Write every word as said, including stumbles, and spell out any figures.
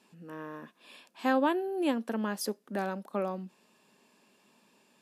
Nah, hewan yang termasuk dalam kelompok